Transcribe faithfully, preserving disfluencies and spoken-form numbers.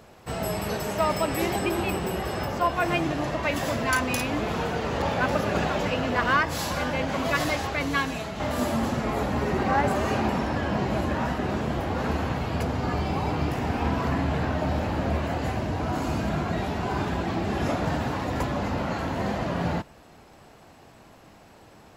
So, pag so far na niluto pa yung food namin. Tapos ito na sa inyo lahat. And then, kung magkano na-spend namin. Guys,